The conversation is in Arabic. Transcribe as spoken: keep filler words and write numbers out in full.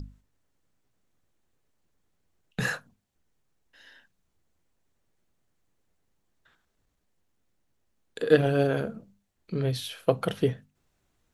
آه مش فكر فيها.